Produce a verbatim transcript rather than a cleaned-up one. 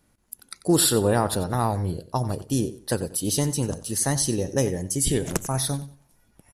故事围绕着纳奥米·奥美蒂这个极先进的第三系列类人机器人发生。